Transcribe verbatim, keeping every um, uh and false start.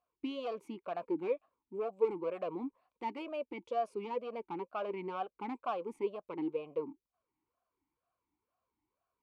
P L C கணக்குகள் ஒவ்வொரு வருடமும் தகைமை பெற்ற சுயாதீன கணக்காளரினால் கணக்காய்வு செய்யப்படல் வேண்டும்.